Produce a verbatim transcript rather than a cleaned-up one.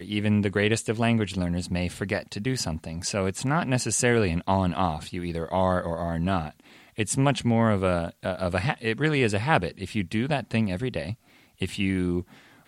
Even the greatest of language learners may forget to do something. So it's not necessarily an on-off. You either are or are not. It's much more of a, of a, it really is a habit. If you do that thing every day, if you